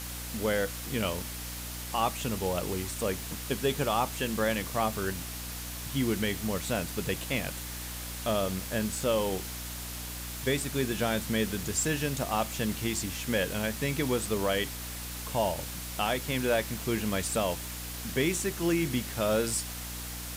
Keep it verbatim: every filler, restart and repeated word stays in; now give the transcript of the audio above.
where, you know, optionable at least. Like, if they could option Brandon Crawford, he would make more sense, but they can't. Um, and so basically the Giants made the decision to option Casey Schmidt, and I think it was the right call. I came to that conclusion myself, basically because